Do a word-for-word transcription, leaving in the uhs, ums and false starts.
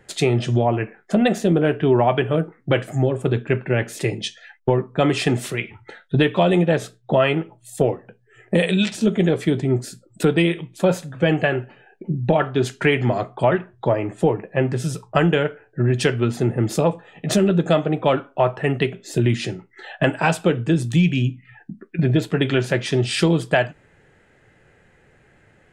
exchange wallet, something similar to Robinhood, but more for the crypto exchange, or commission free. So they're calling it as CoinFort. Uh, let's look into a few things. So they first went and bought this trademark called CoinFort, and this is under Richard Wilson himself. It's under the company called Authentic Solution. And as per this D D, this particular section shows that